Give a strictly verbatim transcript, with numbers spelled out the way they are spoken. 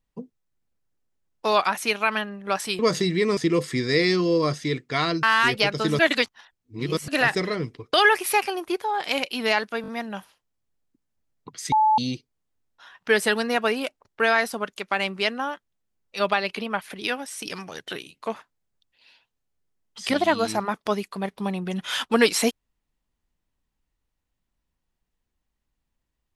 O así ramen, lo así. Pues así viendo así los fideos, así el caldo, y Ah, ya, después así los entonces y pues, que la- hacer ramen, pues. todo lo que sea calentito es ideal para invierno. Sí. Pero si algún día podí, prueba eso porque para invierno o para el clima frío, sí es muy rico. ¿Qué otra cosa Sí. más podéis comer como en invierno? Bueno, y ¿sabes